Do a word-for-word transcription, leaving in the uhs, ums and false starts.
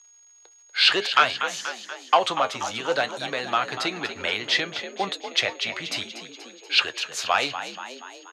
Schritt eins. Automatisiere dein E-Mail-Marketing mit Mailchimp und ChatGPT. Schritt zwei.